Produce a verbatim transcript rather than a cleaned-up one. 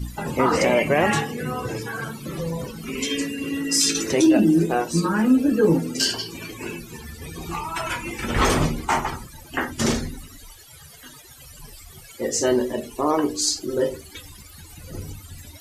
Here's the stand ground. Take that fast. Mind the door. It's an advanced lift